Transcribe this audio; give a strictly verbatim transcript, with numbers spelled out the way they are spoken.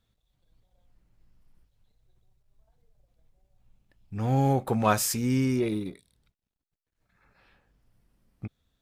No, como así?